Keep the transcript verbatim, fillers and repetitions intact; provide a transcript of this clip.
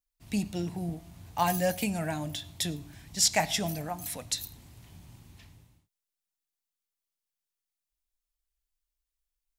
people who are lurking around to just catch you on the wrong foot.